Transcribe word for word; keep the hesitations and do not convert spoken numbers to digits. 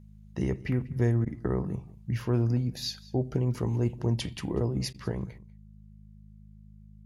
They appear very early, before the leaves, opening from late winter to early spring.